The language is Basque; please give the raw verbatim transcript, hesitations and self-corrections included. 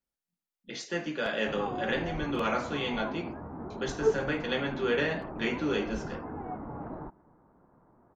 Estetika edo errendimendu arrazoiengatik, beste zenbait elementu ere gehitu daitezke.